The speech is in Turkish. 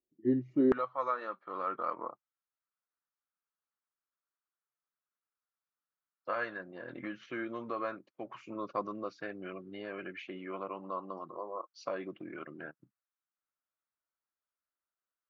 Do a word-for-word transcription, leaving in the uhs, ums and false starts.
Gül suyuyla falan yapıyorlar galiba. Aynen yani. Gül suyunun da ben kokusunu da tadını da sevmiyorum. Niye öyle bir şey yiyorlar onu da anlamadım ama saygı duyuyorum yani.